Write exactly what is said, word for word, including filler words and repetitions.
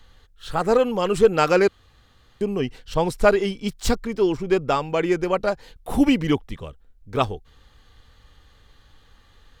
সাধারণ মানুষের নাগালের জন্যই সংস্থার এই ইচ্ছাকৃত ওষুধের দাম বাড়িয়ে দেওয়াটা খুবই বিরক্তিকর। গ্রাহক